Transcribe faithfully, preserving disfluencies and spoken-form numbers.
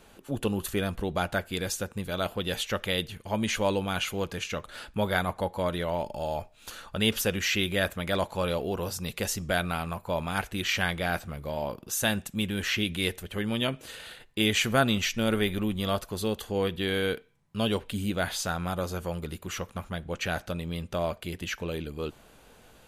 úton útfélen próbálták éreztetni vele, hogy ez csak egy hamis vallomás volt, és csak magának akarja a, a népszerűséget, meg el akarja orozni Cassie Bernalnak a mártírságát, meg a szent minőségét, vagy hogy mondjam, és Vanin Schnör végül úgy nyilatkozott, hogy nagyobb kihívás számára az evangelikusoknak megbocsátani, mint a két iskolai lövöld.